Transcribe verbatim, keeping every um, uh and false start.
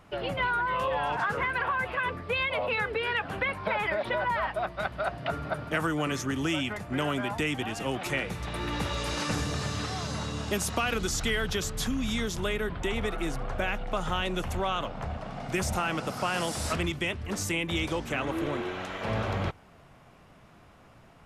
You know, I'm having a hard time standing here being a spectator. Shut up. Everyone is relieved knowing that David is okay. In spite of the scare, just two years later, David is back behind the throttle, this time at the finals of an event in San Diego, California.